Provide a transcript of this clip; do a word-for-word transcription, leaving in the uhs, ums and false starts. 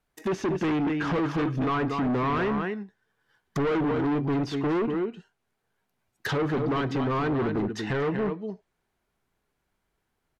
this had been COVID ninety-nine, boy, would we have been screwed. COVID ninety-nine would have been terrible.